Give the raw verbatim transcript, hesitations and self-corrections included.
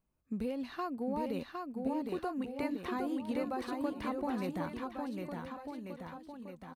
ᱵᱷᱮᱞᱦᱟ ᱜᱳᱣᱟ ᱨᱮ ᱩᱱᱠᱩ ᱫᱚ ᱢᱤᱫᱴᱮᱱ ᱛᱷᱟᱭᱤ ᱜᱤᱨᱟᱹᱵᱟᱹᱥᱤ ᱠᱚ ᱛᱷᱟᱯᱚᱱ ᱞᱮᱫᱟ ᱛᱷᱟᱯᱚᱱ ᱞᱮᱫᱟ ᱛᱷᱟᱯᱚᱱ ᱞᱮᱫᱟ ᱛᱷᱟᱯᱚᱱ ᱞᱮᱫᱟ